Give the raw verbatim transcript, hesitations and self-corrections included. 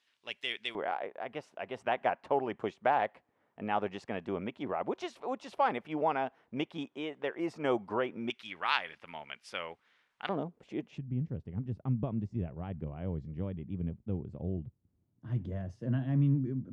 Like they they were. I, I guess I guess that got totally pushed back, and now they're just going to do a Mickey ride, which is which is fine if you want to. Mickey, is, there is no great Mickey ride at the moment, so I don't know. It should be interesting. I'm just I'm bummed to see that ride go. I always enjoyed it, even if though it was old. I guess, and I, I mean,